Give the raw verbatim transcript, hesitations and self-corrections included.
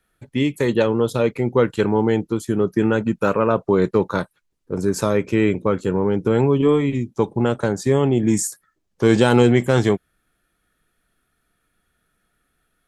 practica y ya uno sabe que en cualquier momento, si uno tiene una guitarra, la puede tocar. Entonces sabe que en cualquier momento vengo yo y toco una canción y listo. Entonces ya no es mi canción